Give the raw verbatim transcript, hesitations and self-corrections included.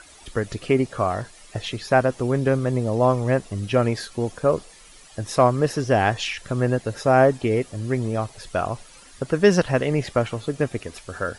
whispered to Katy Carr, as she sat at the window mending a long rent in Johnny's school coat, and saw Missus Ashe come in at the side gate and ring the office bell, that the visit had any special significance for her.